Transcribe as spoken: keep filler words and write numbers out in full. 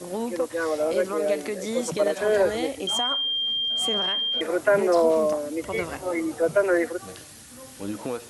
groupe et vendre quelques disques et d'être en tournée. Et ça, c'est vrai. On est trop contents, pour de vrai. Bon, du coup, on va